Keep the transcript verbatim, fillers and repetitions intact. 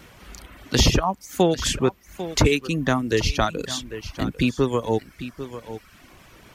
The shop folks were taking down their shutters, and people were opening.